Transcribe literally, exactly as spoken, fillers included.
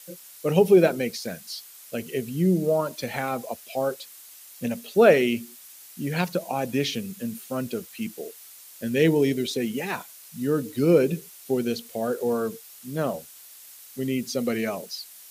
but hopefully that makes sense. Like if you want to have a part in a play, you have to audition in front of people, and they will either say, yeah, you're good for this part, or no, we need somebody else.